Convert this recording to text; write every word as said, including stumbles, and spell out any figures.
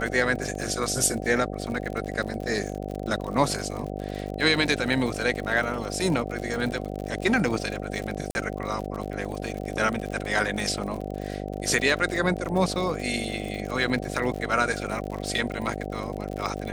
prácticamente eso se sentir la persona que prácticamente la conoces, ¿no? Y obviamente también me gustaría que me hagan algo así, ¿no? Prácticamente, ¿a quién no le gustaría prácticamente ser recordado por lo que le gusta y que realmente te regalen eso, ¿no? Y sería prácticamente hermoso y obviamente es algo que van a atesorar por siempre, más que todo. Bueno, te vas a tener